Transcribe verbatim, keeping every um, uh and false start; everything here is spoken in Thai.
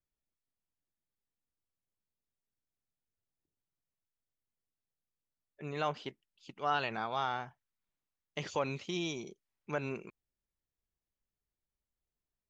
อันนี้เราคิดคิดว่าเลยนะว่าไอคนที่มัน